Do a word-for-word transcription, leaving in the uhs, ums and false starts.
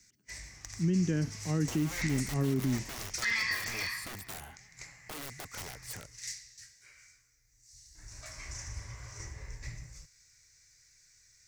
MINDEF, R J C, and R O D.